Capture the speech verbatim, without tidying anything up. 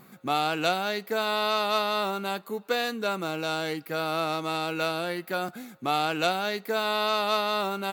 Malaika, nakupenda malaika, malaika, malaika.